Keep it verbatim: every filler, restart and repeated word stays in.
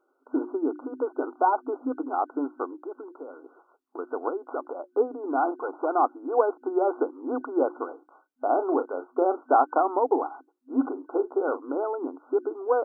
to see your cheapest and fastest shipping options from different carriers, with the rates up to eighty-nine percent off U S P S and U P S rates. And with the Stamps dot com mobile app, you can take care of mailing and shipping wherever